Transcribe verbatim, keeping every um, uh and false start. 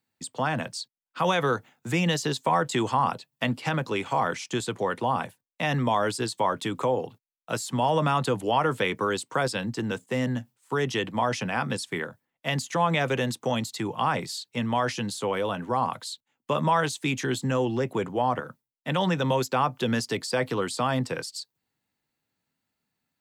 planets. However, Venus is far too hot and chemically harsh to support life, and Mars is far too cold. A small amount of water vapor is present in the thin, frigid Martian atmosphere, and strong evidence points to ice in Martian soil and rocks. But Mars features no liquid water, and only the most optimistic secular scientists